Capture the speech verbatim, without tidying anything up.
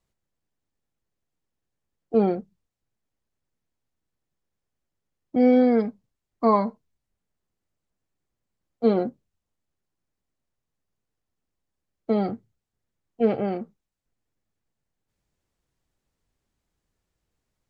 응, 음, 어, 응, 응, 응, 응,